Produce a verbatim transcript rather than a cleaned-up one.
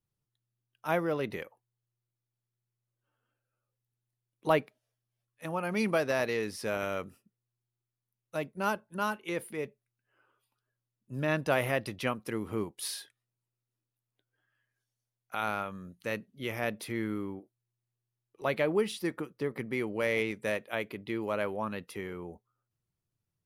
I really do. Like, and what I mean by that is, uh, like, not not if it meant I had to jump through hoops, um, that you had to, like, I wish there could, there could be a way that I could do what I wanted to